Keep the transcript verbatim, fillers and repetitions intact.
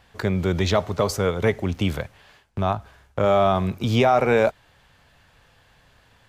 când deja puteau să recultive. Da? Iar